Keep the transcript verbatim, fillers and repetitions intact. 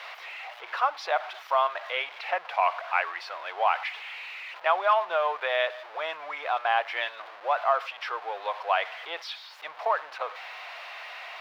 A concept from a TED Talk I recently watched. Now, we all know that when we imagine what our future will look like, it's important to